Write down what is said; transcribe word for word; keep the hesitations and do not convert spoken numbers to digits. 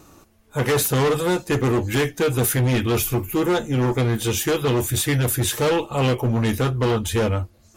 Aquesta ordre té per objecte definir l'estructura i l'organització de l'Oficina Fiscal a la Comunitat Valenciana.